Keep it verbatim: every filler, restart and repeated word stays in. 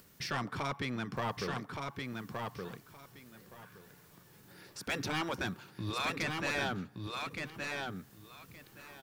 Sure, I'm copying them properly. Sure, I'm copying them properly. Copying them properly. Spend time with them. Look at them. Look at them. Look at them.